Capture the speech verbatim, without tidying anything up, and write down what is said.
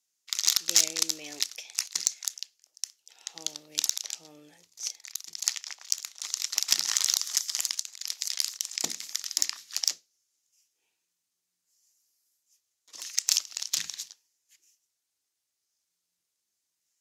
Dairy milk, whole wheat walnut.